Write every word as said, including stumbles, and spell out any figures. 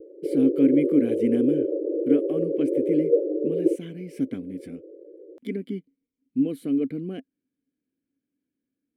सहकर्मीको राजीनामा र अनुपस्थितिले मलाई साह्रै सताउनेछ, किनकि म संगठनमा